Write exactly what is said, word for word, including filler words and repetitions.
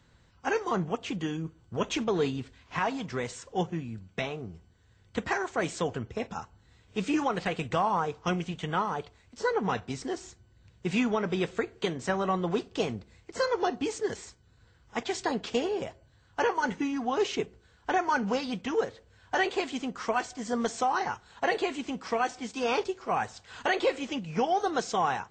I don't mind what you do, what you believe, how you dress, or who you bang. To paraphrase Salt and Pepper, if you want to take a guy home with you tonight, it's none of my business. If you want to be a frick and sell it on the weekend, it's none of my business. I just don't care. I don't mind who you worship. I don't mind where you do it. I don't care if you think Christ is a Messiah. I don't care if you think Christ is the Antichrist. I don't care if you think you're the Messiah.